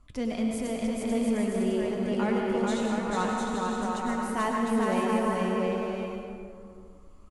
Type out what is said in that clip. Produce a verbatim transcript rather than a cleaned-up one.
An instant slingeringly, and the art of brought, brought, turned sadly away.